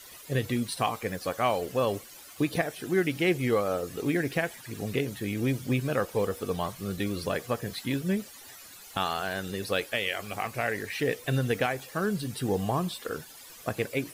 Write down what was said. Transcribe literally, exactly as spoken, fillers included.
and a dude's talking. It's like, oh, well, we captured, we already gave you, uh, we already captured people and gave them to you. We've, we've met our quota for the month. And the dude was like, fucking excuse me? Uh, and he was like, hey, I'm, I'm tired of your shit. And then the guy turns into a monster, like an eight